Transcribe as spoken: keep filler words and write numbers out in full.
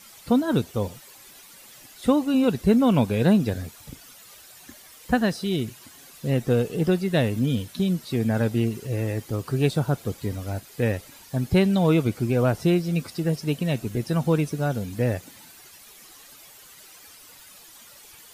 となると、将軍より天皇の方が偉いんじゃないかと。ただし、えっと、江戸時代に、近中並び、えっと、公家諸法度っていうのがあって、あの天皇及び公家は政治に口出しできないという別の法律があるんで、